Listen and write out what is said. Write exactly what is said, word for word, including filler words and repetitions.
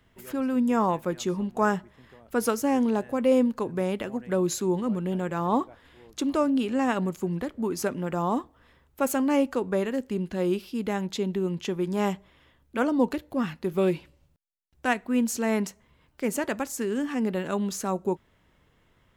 phiêu lưu nhỏ vào chiều hôm qua. Và rõ ràng là qua đêm cậu bé đã gục đầu xuống ở một nơi nào đó. Chúng tôi nghĩ là ở một vùng đất bụi rậm nào đó. Và sáng nay cậu bé đã được tìm thấy khi đang trên đường trở về nhà. Đó là một kết quả tuyệt vời. Tại Queensland, cảnh sát đã bắt giữ hai người đàn ông sau cuộc